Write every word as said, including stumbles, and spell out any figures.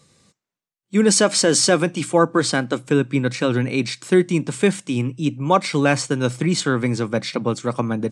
UNICEF says seventy-four percent of Filipino children aged thirteen to fifteen eat much less than the three servings of vegetables recommended